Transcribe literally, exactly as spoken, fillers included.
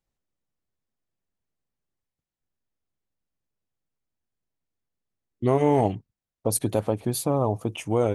Non, parce que t'as pas que ça. En fait, tu vois,